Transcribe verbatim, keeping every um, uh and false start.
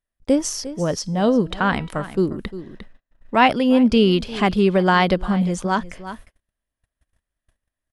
This was no time for food. Rightly indeed had he relied upon his luck.